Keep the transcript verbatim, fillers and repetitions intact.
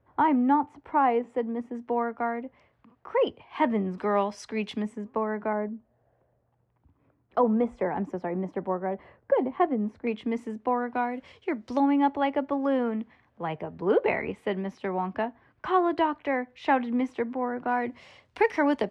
I'm not surprised, said Missus Beauregard. Great heavens, girl, screeched Missus Beauregard. Oh, Mister, I'm so sorry, Mister Beauregard. Good heavens, screeched Missus Beauregard. You're blowing up like a balloon. Like a blueberry, said Mister Wonka. Call a doctor, shouted Mister Beauregard. Prick her with a